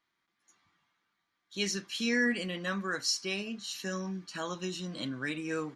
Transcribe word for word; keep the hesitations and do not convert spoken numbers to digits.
He has appeared in a number of stage, film, television and radio